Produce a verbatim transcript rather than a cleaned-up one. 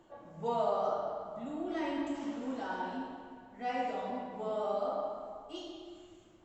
Verb, blue line to blue line, write down verb